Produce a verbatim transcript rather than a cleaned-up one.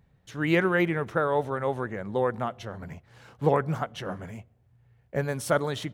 She's reiterating her prayer over and over again. Lord, not Germany. Lord, not Germany. And then suddenly she